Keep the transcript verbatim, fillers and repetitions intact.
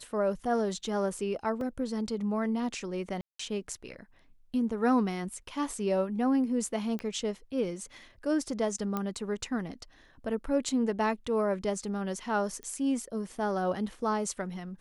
for Othello's jealousy are represented more naturally than in Shakespeare. In the romance, Cassio, knowing whose the handkerchief is, goes to Desdemona to return it, but approaching the back door of Desdemona's house, sees Othello and flies from him,